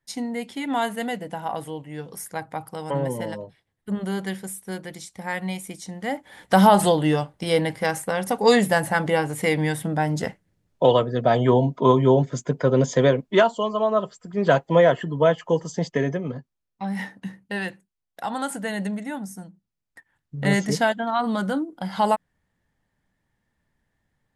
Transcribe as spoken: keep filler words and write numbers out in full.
İçindeki malzeme de daha az oluyor ıslak baklavanın mesela. Aa, Fındığıdır, fıstığıdır işte her neyse içinde daha az oluyor diğerine kıyaslarsak. O yüzden sen biraz da sevmiyorsun bence. olabilir. Ben yoğun o yoğun fıstık tadını severim. Ya son zamanlarda fıstık deyince aklıma ya şu Dubai çikolatasını hiç denedin mi? Ay, evet. Ama nasıl denedim biliyor musun? Ee, Nasıl? dışarıdan almadım. Halam